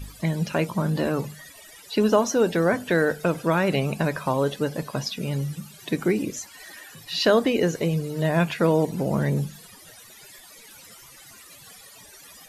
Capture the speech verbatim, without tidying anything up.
and Taekwondo. She was also a director of riding at a college with equestrian degrees. Shelby is a natural-born